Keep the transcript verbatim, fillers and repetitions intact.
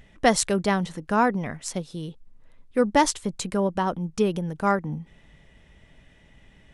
"Best go down to the gardener," said he. "You're best fit to go about and dig in the garden."